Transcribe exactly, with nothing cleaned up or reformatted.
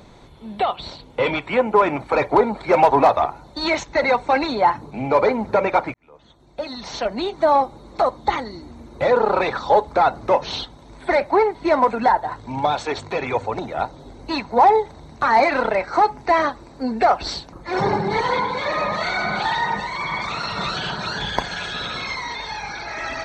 Dos. Emitiendo en frecuencia modulada. Y estereofonía. noventa megaciclos. El sonido total. R J dos. Frecuencia modulada. Más estereofonía. Igual a R J dos.